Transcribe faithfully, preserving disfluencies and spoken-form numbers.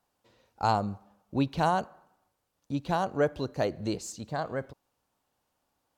Um, we can't, you can't replicate this. You can't replicate